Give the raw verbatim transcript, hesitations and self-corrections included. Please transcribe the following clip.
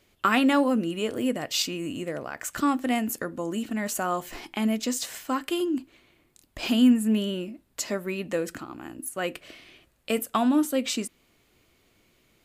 I know immediately that she either lacks confidence or belief in herself, and it just fucking pains me to read those comments. Like, it's almost like she's